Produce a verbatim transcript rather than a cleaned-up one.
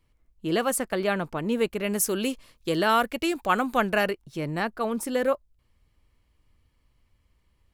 இலவச கல்யாணம் பண்ணி வைக்கிறேன்னு சொல்லி எல்லார்கிட்டயும் பணம் பண்றாரு, என்ன கவுன்சிலரோ.